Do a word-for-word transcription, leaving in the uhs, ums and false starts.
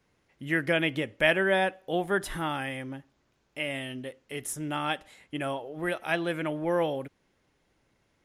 you're going to get better at over time. And it's not, you know, we're, I live in a world